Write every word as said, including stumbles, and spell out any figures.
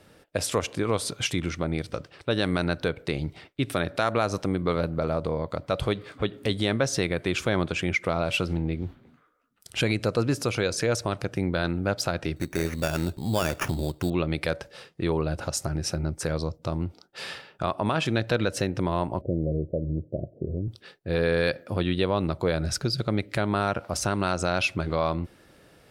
Ezt rossz, rossz stílusban írtad. Legyen benne több tény. Itt van egy táblázat, amiből vedd bele a dolgokat. Tehát, hogy, hogy egy ilyen beszélgetés, folyamatos instruálás az mindig segít. Tehát az biztos, hogy a sales marketingben, website építésben van egy csomó tool, amiket jól lehet használni, szerintem célzottan. A, a másik nagy terület szerintem a, a könyvelők adminisztráció. Hogy ugye vannak olyan eszközök, amikkel már a számlázás, meg a